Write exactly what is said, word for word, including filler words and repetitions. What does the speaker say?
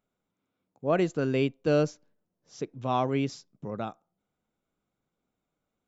what is the latest Sigvaris product